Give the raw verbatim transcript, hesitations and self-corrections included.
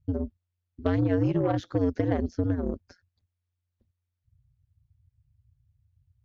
Baina diru asko dutela entzuna dut.